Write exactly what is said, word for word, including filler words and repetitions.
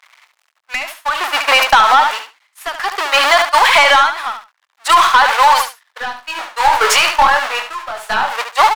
ਮੈਂ ਫੁੱਲ ਵਿਕਰੇਤਾਵਾਂ ਦੀ ਸਖਤ ਮਿਹਨਤ ਤੋਂ ਹੈਰਾਨ ਹਾਂ, ਜੋ ਹਰ ਰੋਜ਼ ਰਾਤੀ ਦੋ ਵਜੇ ਕੋਇੰਬਟੂਰ ਬਾਜ਼ਾਰ ਵਿੱਚੋਂ